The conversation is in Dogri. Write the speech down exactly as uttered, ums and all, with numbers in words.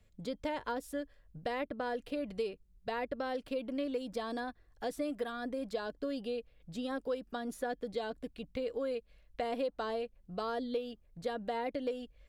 जित्थै अस बैट बाल खेढदे बैट बाल खेढने लेई जाना असें ग्रांऽ दे जागत होई गे जि'यां कोई पंज सत्त जागत किट्ठे होए पैहे पाए बाल लेई जां बैट लेई